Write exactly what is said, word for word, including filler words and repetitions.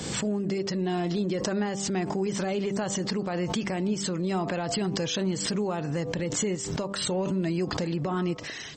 fundit në lindje të mesme ku Izraeli tha se trupat e tij kanë nisur një operacion të shënjëstruar dhe preciz toksor në jug të Libanit